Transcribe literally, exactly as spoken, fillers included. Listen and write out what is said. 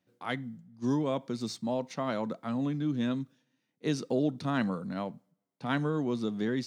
I grew up as a small child. I only knew him as Old Timer. Now, Timer was a very